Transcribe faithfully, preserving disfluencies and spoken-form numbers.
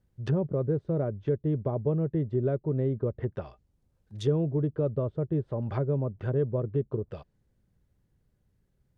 ମଧ୍ୟପ୍ରଦେଶ ରାଜ୍ୟଟି ବାବନଟି ଜିଲ୍ଲାକୁ ନେଇ ଗଠିତ, ଯେଉଁଗୁଡ଼ିକ ଦଶଟି ସଂଭାଗ ମଧ୍ୟରେ ବର୍ଗୀକୃତ।